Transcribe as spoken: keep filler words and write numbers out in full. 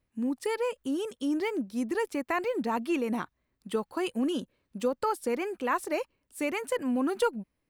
ᱢᱩᱪᱟᱹᱫ ᱨᱮ ᱤᱧ ᱤᱧᱨᱮᱱ ᱜᱤᱫᱽᱨᱟᱹ ᱪᱮᱛᱟᱱ ᱨᱮᱧ ᱨᱟᱹᱜᱤ ᱞᱮᱱᱟ ᱡᱚᱠᱷᱮᱡ ᱩᱱᱤ ᱡᱚᱛᱚ ᱥᱮᱹᱨᱮᱹᱧ ᱠᱞᱟᱥ ᱨᱮ ᱥᱮᱹᱨᱮᱹᱧ ᱥᱮᱫ ᱢᱚᱱᱚᱡᱳᱜ